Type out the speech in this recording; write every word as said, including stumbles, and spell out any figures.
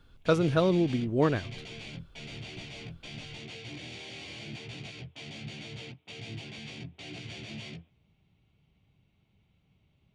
Cousin Helen will be worn out.